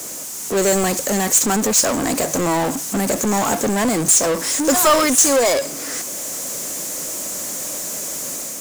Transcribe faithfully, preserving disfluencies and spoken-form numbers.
within like the next month or so when I get them all when I get them all up and running. So look nice. forward to it.